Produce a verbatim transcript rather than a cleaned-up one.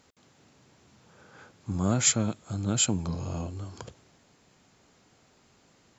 маша о нашем главном